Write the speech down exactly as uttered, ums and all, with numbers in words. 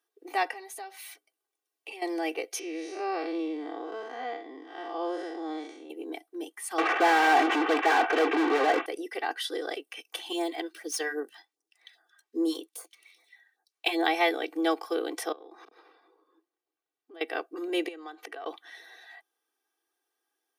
that kind of stuff, and like it to you know, maybe make salsa and things like that. But I didn't realize that you could actually like can and preserve meat, and I had like no clue until like a, maybe a month ago.